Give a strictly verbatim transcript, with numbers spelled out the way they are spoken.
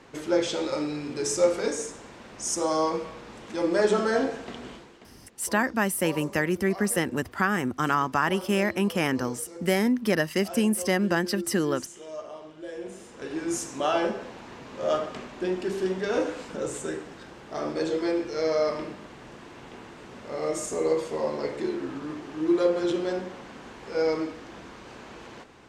reflection on the surface. So your measurement. Start by saving thirty-three percent with Prime on all body care and candles. Then get a fifteen stem bunch of tulips. Uh, um, lens. I use my uh, pinky finger as a uh, measurement, um, uh, sort of uh, like a ruler measurement. Um,